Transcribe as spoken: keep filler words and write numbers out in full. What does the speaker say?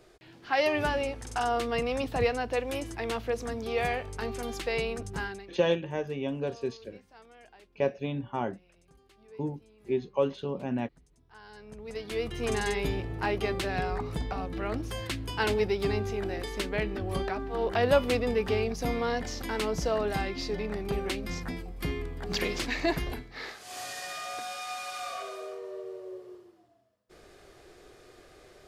Hi everybody, uh, my name is Ariana Termis. I'm a freshman year. I'm from Spain. And the child has a younger sister, Catherine Hart, who is also an actor. And with the U eighteen, I, I get the uh, bronze, and with the U nineteen, the silver in the World Cup. So I love reading the game so much, and also like shooting the mid-range trees.